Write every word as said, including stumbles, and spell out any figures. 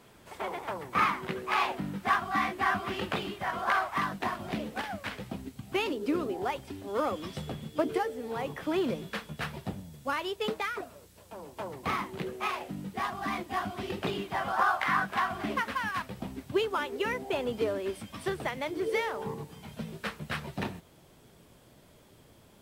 Fanny Dooley likes brooms, but doesn't like cleaning. Why do you think that? We want your Fanny Dooleys, so send them to Zoom.